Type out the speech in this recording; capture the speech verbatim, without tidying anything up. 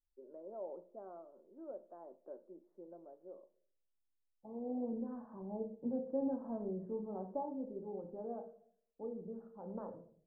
没有像热带的地区那么热。哦，那还那真的很舒服了，三十几度，我觉得我已经很满